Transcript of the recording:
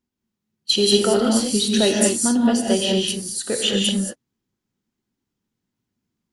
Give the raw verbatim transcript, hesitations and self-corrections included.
She is a goddess whose traits, manifestations, descriptions,